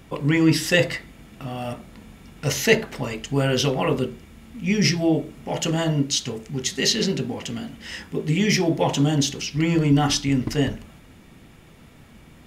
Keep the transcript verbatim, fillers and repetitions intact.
but really thick, uh, a thick plate, whereas a lot of the usual bottom end stuff, which this isn't a bottom end, but the usual bottom end stuff's really nasty and thin.